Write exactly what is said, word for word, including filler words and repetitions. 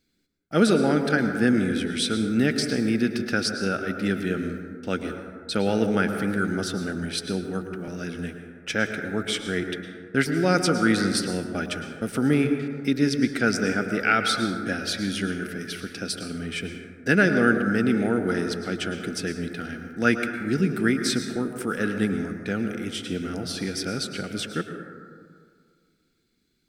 I was a long-time Vim user, so next I needed to test the IdeaVim plugin, so all of my finger muscle memory still worked while editing. Check, it works great. There's lots of reasons to love PyCharm, but for me, it is because they have the absolute best user interface for test automation. Then I learned many more ways PyCharm can save me time, like really great support for editing Markdown, H T M L, C S S, JavaScript,